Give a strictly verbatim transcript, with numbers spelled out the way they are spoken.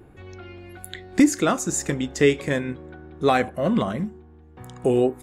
These classes can be taken live online or